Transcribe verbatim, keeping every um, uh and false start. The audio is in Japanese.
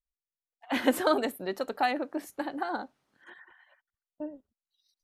そうですね。ちょっと回復したら、